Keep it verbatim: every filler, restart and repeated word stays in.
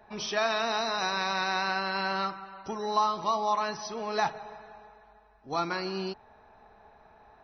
شاقوا الله ورسوله ومن